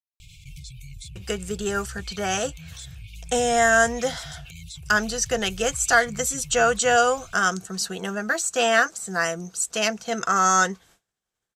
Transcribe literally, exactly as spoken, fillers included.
good video for today, and I'm just going to get started. This is JoJo um, from Sweet November Stamps, and I stamped him on